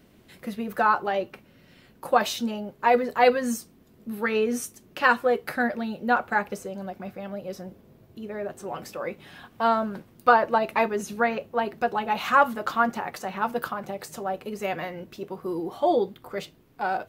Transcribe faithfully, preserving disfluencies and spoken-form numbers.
because we've got like questioning. I was I was raised Catholic, currently not practicing, and like my family isn't either. That's a long story. Um, but like I was raised like, but like I have the context. I have the context to like examine people who hold Christ uh,